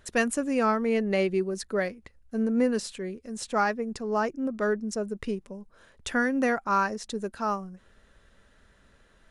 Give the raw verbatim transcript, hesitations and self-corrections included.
expense of the Army and Navy was great, and the ministry, in striving to lighten the burdens of the people, turned their eyes to the colony.